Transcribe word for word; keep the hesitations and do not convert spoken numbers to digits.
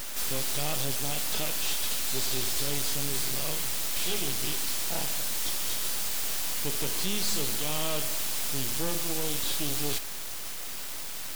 that God has not touched with his grace and his love, it would be awful. But the peace of God reverberates through this